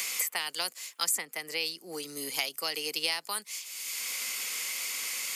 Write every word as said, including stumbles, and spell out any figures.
tárlat a Szentendrei Új Műhely Galériában.